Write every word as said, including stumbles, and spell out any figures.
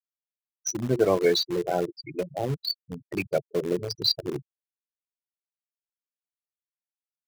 El consum de drogues legals i il·legals implica problemes de salut.